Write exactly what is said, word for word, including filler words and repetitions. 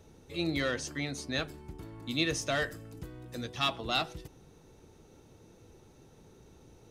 Taking your screen snip, you need to start in the top left.